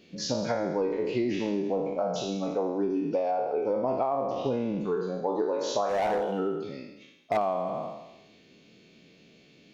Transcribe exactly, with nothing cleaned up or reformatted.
some kind of like occasionally like I'm taking like a really bad like I'm like on a plane for example, I'll get like sciatic nerve pain. Um,